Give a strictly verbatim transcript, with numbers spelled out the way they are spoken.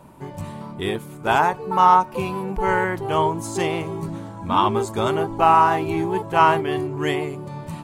If that mockingbird don't sing, Mama's gonna buy you a diamond ring.